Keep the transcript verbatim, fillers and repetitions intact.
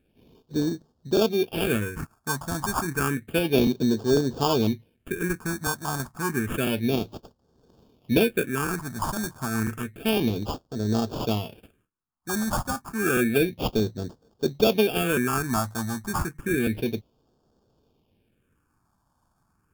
the double arrow. For transition down the program in the green column to indicate what line of code is solved next. Note that lines with a semicolon are commas and are not solved. When you step through a link statement, the double arrow line marker will disappear until the